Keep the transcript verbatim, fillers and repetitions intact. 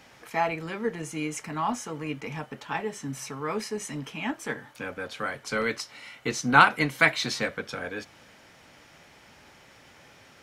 fatty liver disease can also lead to hepatitis and cirrhosis and cancer. Yeah, that's right. So it's it's not infectious hepatitis.